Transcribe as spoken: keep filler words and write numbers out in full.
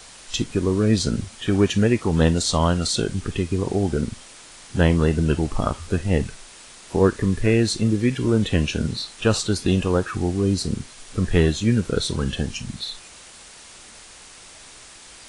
particular reason, to which medical men assign a certain particular organ, namely the middle part of the head, for it compares individual intentions just as the intellectual reason compares universal intentions.